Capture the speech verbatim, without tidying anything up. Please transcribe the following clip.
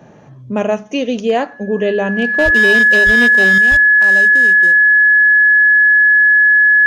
Marrazkigileak gure laneko lehen eguneko uneak alaitu ditu.